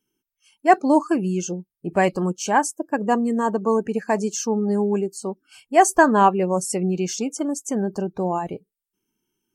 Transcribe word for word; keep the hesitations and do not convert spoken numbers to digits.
Я плохо вижу, и поэтому часто, когда мне надо было переходить шумную улицу, я останавливался в нерешительности на тротуаре.